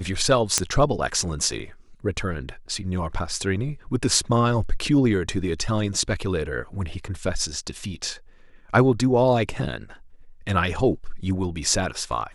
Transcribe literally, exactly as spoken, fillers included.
"Save yourselves the trouble, Excellency," returned Signor Pastrini, with the smile peculiar to the Italian speculator when he confesses defeat. "I will do all I can, and I hope you will be satisfied."